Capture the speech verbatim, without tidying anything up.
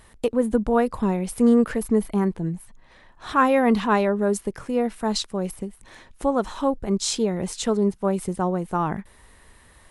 It was the boy choir singing Christmas anthems. Higher and higher rose the clear, fresh voices, full of hope and cheer as children's voices always are.